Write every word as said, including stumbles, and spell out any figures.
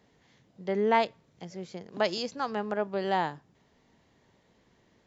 the light exhibition but it's not memorable lah